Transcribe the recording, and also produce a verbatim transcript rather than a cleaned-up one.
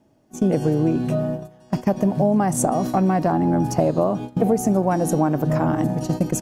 every week. I cut them all myself on my dining room table. Every single one is a one of a kind, which I think is